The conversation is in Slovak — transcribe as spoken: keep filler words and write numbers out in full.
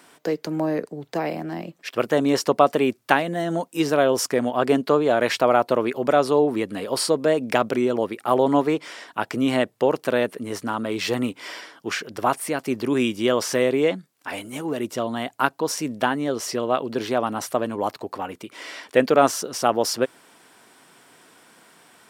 tejto mojej utajenej. Štvrté miesto patrí tajnému izraelskému agentovi a reštaurátorovi obrazov v jednej osobe Gabrielovi Alonovi a knihe Portrét neznámej ženy. Už dvadsiaty druhý diel série a je neuveriteľné, ako si Daniel Silva udržiava nastavenú latku kvality. Tentoraz sa vo svete